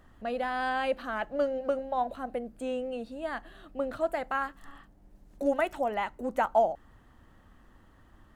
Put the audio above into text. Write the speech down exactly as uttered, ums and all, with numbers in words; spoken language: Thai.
ไม่ได้พาร์ทมึงมึงมองความเป็นจริงไอ้เหี้ยมึงเข้าใจป่ะกูไม่ทนแล้วกูจะออก